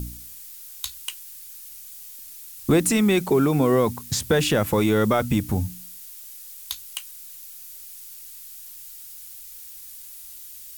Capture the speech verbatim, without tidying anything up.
Wetin make Olomorok special for Yoruba people?